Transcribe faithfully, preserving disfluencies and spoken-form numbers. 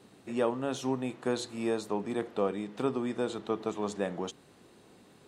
Hi ha unes úniques guies del directori traduïdes a totes les llengües.